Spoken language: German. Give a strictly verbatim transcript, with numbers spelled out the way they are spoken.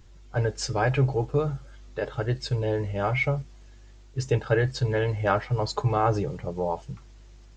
Eine zweite Gruppe, der traditionellen Herrscher, ist den traditionellen Herrschern aus Kumasi unterworfen.